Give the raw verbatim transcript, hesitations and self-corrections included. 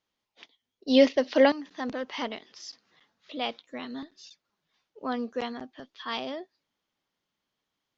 Use the following sample patterns: flat grammars, one grammar per file,